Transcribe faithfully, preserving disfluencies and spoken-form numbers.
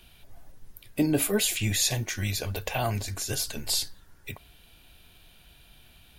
In the first few centuries of the town's existence, it